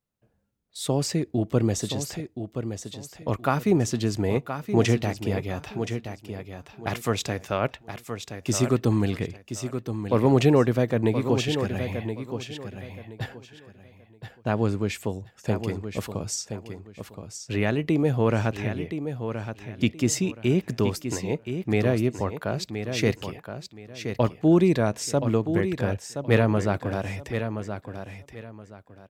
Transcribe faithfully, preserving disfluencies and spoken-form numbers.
सौ से ऊपर मैसेजेस थे ऊपर मैसेजेस थे और काफी मैसेजेस में काफी मुझे टैग किया गया था मुझे टैग किया गया था at first I thought at first आई किसी को तुम मिल गई किसी को तुम मिल और वो मुझे नोटिफाई करने की कोशिश कर रहे हैं करने की कोशिश कर रहे हैं That was wishful thinking, of course. Thinking, of course. Reality में हो रहा था reality में हो रहा था कि किसी एक दोस्त ने मेरा ये पॉडकास्ट शेयर किया और पूरी रात सब लोग बैठकर मेरा मजाक उड़ा रहे थे मेरा मजाक उड़ा रहे थे मेरा मजाक उड़ा